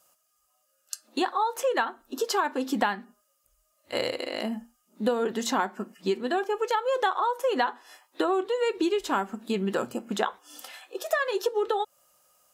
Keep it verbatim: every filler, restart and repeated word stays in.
Ya altı ile iki çarpı ikiden e, dördü çarpıp yirmi dört yapacağım ya da altı ile dördü ve biri çarpıp yirmi dört yapacağım. iki tane iki burada